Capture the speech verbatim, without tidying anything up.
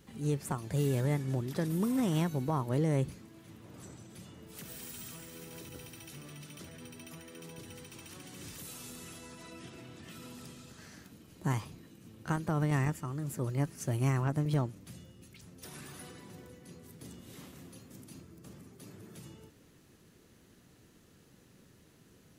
ยี่สิบสองทีเพื่อนหมุนจนเมื่อยฮะผมบอกไว้เลยไปคอนโตไปก่อนครับสองหนึ่งศูนย์ครับสวยงามครับท่านผู้ชม